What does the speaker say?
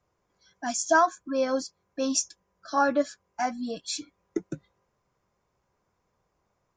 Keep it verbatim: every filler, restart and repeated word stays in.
by South Wales-based Cardiff Aviation.